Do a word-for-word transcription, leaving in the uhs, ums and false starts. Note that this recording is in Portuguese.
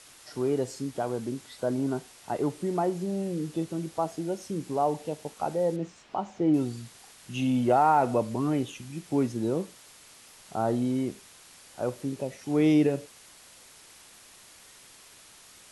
cachoeira, assim, que a água é bem cristalina. Eu fui mais em questão de passeios assim, lá o que é focado é nesses passeios de água, banho, esse tipo de coisa, entendeu? Aí, aí eu fui em cachoeira.